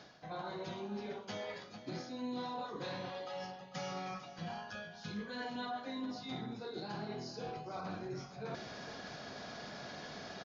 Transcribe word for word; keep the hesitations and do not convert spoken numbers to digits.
Hallelujah, missing all the rest. She ran up into the light, surprised her.